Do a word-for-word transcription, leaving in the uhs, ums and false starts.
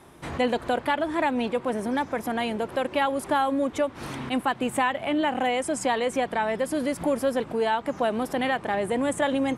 del doctor Carlos Jaramillo, pues es una persona y un doctor que ha buscado mucho enfatizar en las redes sociales y a través de sus discursos el cuidado que podemos tener a través de nuestra alimentación